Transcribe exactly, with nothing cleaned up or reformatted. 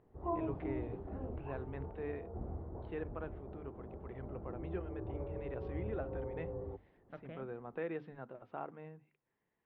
en lo que realmente quieren para el futuro, porque por ejemplo para mí yo me metí en ingeniería civil y la terminé, sin Ok. perder materias, sin atrasarme,